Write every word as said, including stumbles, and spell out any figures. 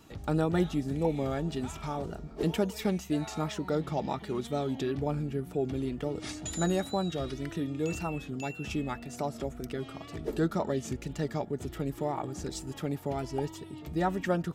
and they were made using lawnmower engines to power them. In twenty twenty, the international go-kart market was valued at one hundred four million dollars. Many F one drivers, including Lewis Hamilton and Michael Schumacher, started off with go-karting. Go-kart races can take upwards of twenty-four hours, such as the twenty-four hours of Italy. The average rental